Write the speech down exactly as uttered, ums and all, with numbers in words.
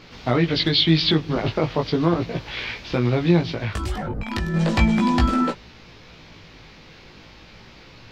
Ah oui, parce que je suis souple, alors forcément, ça me va bien, ça.